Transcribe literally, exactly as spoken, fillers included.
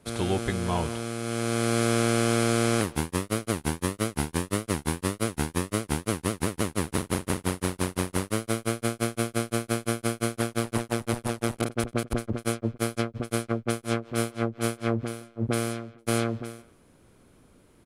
to looping mode.